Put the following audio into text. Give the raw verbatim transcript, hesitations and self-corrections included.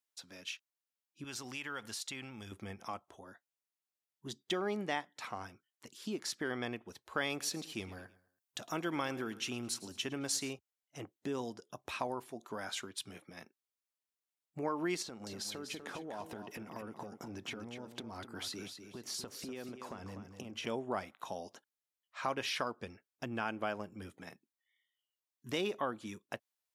He was a leader of the student movement Otpor. It was during that time that he experimented with pranks and humor to undermine the regime's legitimacy and build a powerful grassroots movement. More recently, Sergio co-authored an article in the Journal of Democracy with Sophia McLennan and Joe Wright called How to Sharpen a Nonviolent Movement. They argue a